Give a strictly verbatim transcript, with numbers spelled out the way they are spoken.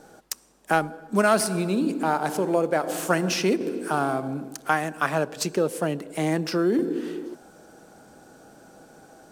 Um, when I was at uni, uh, I thought a lot about friendship. Um, I, I had a particular friend, Andrew.